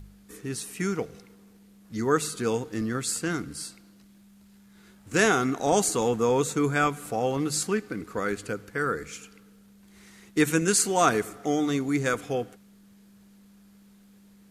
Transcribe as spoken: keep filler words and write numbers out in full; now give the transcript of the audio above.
is futile. You are still in your sins. Then also those who have fallen asleep in Christ have perished. If in this life only we have hope